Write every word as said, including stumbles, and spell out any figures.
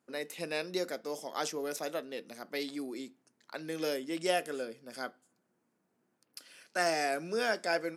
ใน tenant เดียวกับตัวของ azure website ดอท เน็ต นะครับไปอยู่อีกอันนึงเลยแยกๆกันเลยนะครับแต่เมื่อกลายเป็น